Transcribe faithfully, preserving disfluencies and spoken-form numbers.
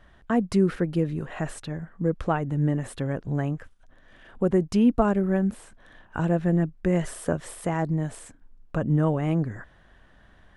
"I do forgive you, Hester," replied the minister at length, with a deep utterance out of an abyss of sadness, but no anger.